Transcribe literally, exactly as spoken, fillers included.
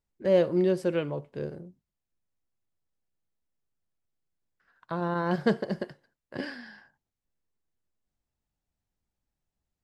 네, 음료수를 먹든. 아,